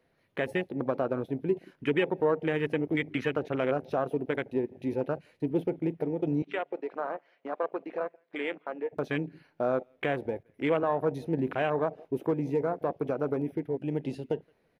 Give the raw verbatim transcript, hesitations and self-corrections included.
कैसे, तो मैं बताता हूँ सिंपली। जो भी आपको प्रोडक्ट लिया है, जैसे मेरे को ये टी शर्ट अच्छा लग रहा है, चार सौ रुपये का टी शर्ट था, सिंपली उस पर क्लिक करूँगा तो नीचे आपको देखना है, यहाँ पर आपको दिख रहा है क्लेम हंड्रेड परसेंट कैशबैक, ये वाला ऑफर जिसमें लिखाया होगा उसको लीजिएगा तो आपको ज़्यादा बेनिफिट होगी। मैं टी शर्ट पर